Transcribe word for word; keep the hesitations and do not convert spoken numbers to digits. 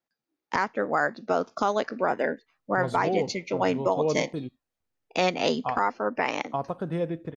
Afterwards, both Kulick brothers were invited to join مظبوط هو ده Bolton الفيلم in a أع- proper band. أعتقد هي دي